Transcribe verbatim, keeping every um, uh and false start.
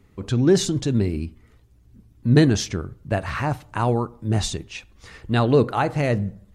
to listen to me minister that half-hour message. Now, look, I've had